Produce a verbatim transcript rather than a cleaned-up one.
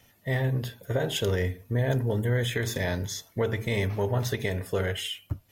And, eventually, man will nourish your sands, where the game will once again flourish.